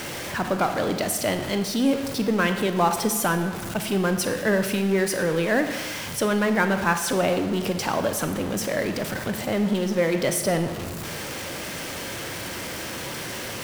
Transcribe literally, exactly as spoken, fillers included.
couple got really distant. And he, keep in mind, he had lost his son a few months or, or a few years earlier. So when my grandma passed away, we could tell that something was very different with him. He was very distant.